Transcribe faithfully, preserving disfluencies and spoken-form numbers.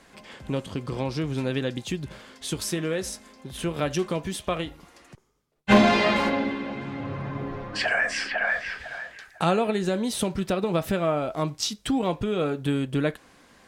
notre grand jeu, vous en avez l'habitude, sur C L E S, sur Radio Campus Paris. C L E S, C L E S. Alors les amis, sans plus tarder, on va faire un, un petit tour un peu de, de la...